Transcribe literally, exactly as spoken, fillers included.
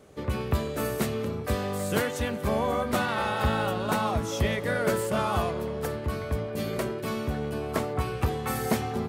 Searching for my lost shaker of salt.